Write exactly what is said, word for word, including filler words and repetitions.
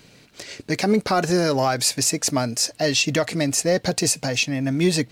becoming part of their lives for six months as she documents their participation in a music